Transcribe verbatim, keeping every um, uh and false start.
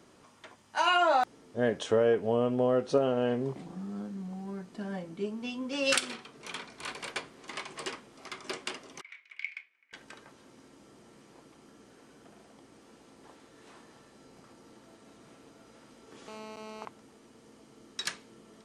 Oh! Alright, try it one more time. One more time. Ding, ding, ding.